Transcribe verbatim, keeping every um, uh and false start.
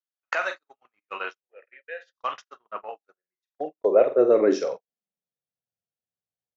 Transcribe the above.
L'arcada que comunica les dues ribes consta d'una volta de mig punt coberta de rajol.